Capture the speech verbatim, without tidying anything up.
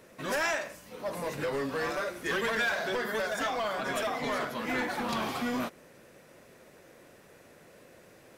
Matt! Y'all want to bring it back? Yeah, bring it back. Bring it back. Rewind.